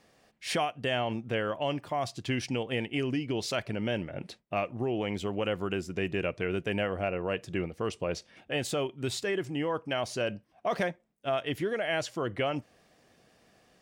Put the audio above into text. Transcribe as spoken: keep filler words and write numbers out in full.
shot down their unconstitutional and illegal Second Amendment uh, rulings or whatever it is that they did up there that they never had a right to do in the first place. And so the state of New York now said, OK, uh, if you're going to ask for a gun,